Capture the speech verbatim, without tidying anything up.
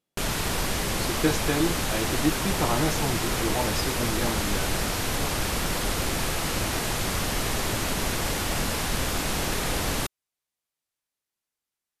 Ce castel a été détruit par un incendie durant la Seconde Guerre mondiale.